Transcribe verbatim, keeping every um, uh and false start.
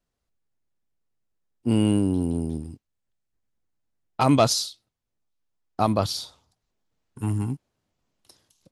Mm, ambas, ambas. Ujú.